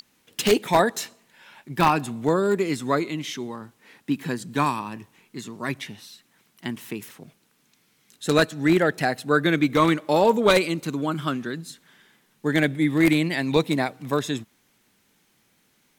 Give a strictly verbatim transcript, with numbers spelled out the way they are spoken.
Take heart, God's word is right and sure, because God is righteous and faithful. So let's read our text. We're going to be going all the way into the one hundreds. We're going to be reading and looking at verses